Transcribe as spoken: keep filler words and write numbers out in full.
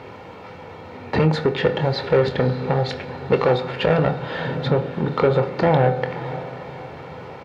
things which it has faced in the past because of China. So because of that,